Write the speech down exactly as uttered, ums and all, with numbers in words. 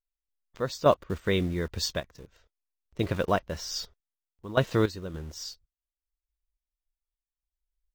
First up, reframe your perspective. Think of it like this. When life throws you lemons,